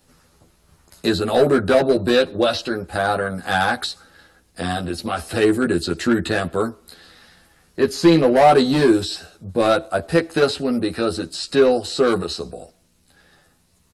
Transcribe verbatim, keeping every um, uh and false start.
is an older double bit Western pattern axe, and it's my favorite. It's a True Temper. It's seen a lot of use, but I picked this one because it's still serviceable.